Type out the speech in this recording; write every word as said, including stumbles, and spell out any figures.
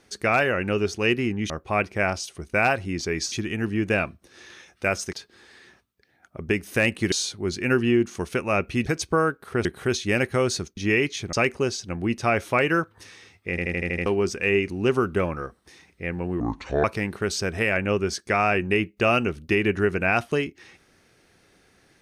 guy, or I know this lady, and you should our podcast with that. He's a, you should interview them. That's the, a big thank you to, was interviewed for FitLab Pittsburgh, Chris, Chris Yanikos of G H, a cyclist and a Muay Thai fighter, and was a liver donor. And when we were talking, Chris said, hey, I know this guy, Nate Dunn of Data Driven Athlete.